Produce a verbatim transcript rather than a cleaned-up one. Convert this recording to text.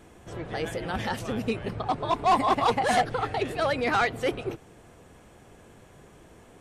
Replace it, not have to be. Oh, like feeling your heart sink.